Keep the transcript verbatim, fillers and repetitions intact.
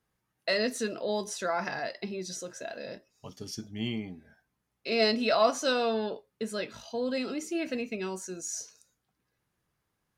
And it's an old straw hat, and he just looks at it. What does it mean? And he also is, like, holding... Let me see if anything else is...